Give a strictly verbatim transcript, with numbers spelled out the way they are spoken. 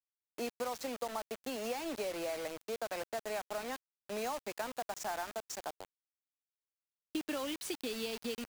Οι προσυμπτωματικοί, οι έγκαιροι έλεγχοι τα τελευταία τρία χρόνια μειώθηκαν κατά σαράντα τοις εκατό. Η πρόληψη και η έγκαιρη